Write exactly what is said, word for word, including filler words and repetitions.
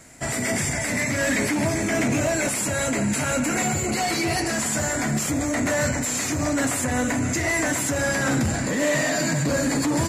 Shundan tushunasan, denasan,